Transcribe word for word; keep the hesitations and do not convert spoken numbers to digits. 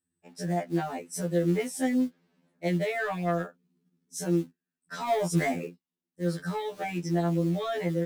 that night. So they're missing, and there are some calls made. There's a call made to nine one one, and there